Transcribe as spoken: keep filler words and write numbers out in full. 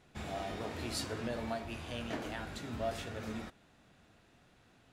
Uh, a little piece of the middle might be hanging down too much, and then when you